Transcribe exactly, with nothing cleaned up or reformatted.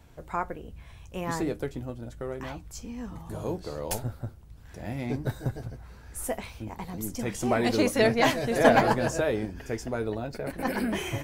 their property. And you say you have thirteen homes in escrow right now? I do. Go, girl. Dang. So, yeah, and I'm you still take somebody here. To, yeah, yeah, I was going to say, you take somebody to lunch after?